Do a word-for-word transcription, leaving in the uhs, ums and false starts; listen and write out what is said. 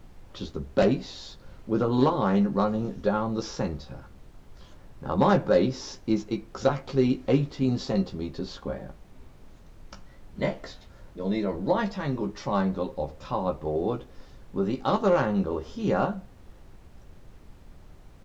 as the base with a line running down the center. Now my base is exactly eighteen centimeters square. Next, you'll need a right angled triangle of cardboard with the other angle here